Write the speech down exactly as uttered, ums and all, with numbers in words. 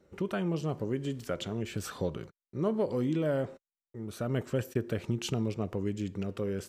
Tutaj można powiedzieć, zaczęły się schody. No bo o ile same kwestie techniczne można powiedzieć, no to jest